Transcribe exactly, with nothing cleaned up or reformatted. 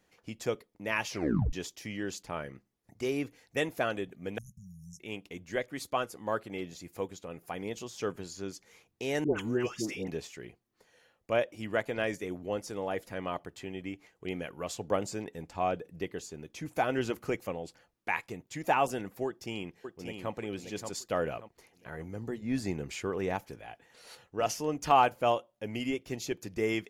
He took national in just two years' time. Dave then founded Monopolize Incorporated, a direct response marketing agency focused on financial services and the real estate industry. But he recognized a once-in-a-lifetime opportunity when he met Russell Brunson and Todd Dickerson, the two founders of ClickFunnels, back in two thousand fourteen when the company was just a startup. I remember using them shortly after that. Russell and Todd felt immediate kinship to Dave